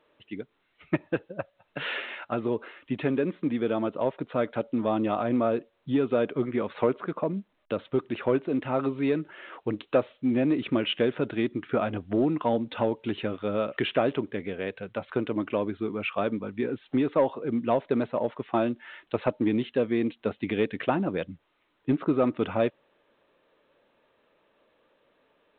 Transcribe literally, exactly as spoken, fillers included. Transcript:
Richtige. Also die Tendenzen, die wir damals aufgezeigt hatten, waren ja einmal, ihr seid irgendwie aufs Holz gekommen, das wirklich Holzinventare sehen, und das nenne ich mal stellvertretend für eine wohnraumtauglichere Gestaltung der Geräte. Das könnte man, glaube ich, so überschreiben, weil wir es, mir ist auch im Lauf der Messe aufgefallen, das hatten wir nicht erwähnt, dass die Geräte kleiner werden. Insgesamt wird Hive